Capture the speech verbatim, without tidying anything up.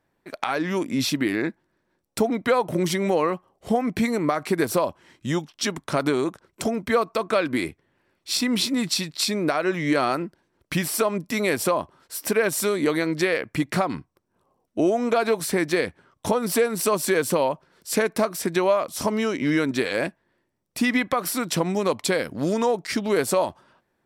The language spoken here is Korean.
알유 이십일, 통뼈 공식몰 홈핑 마켓에서 육즙 가득 통뼈 떡갈비, 심신이 지친 나를 위한 비썸띵에서 스트레스 영양제 비캄, 온가족 세제 컨센서스에서 세탁 세제와 섬유 유연제, 티비박스 전문 업체 우노 큐브에서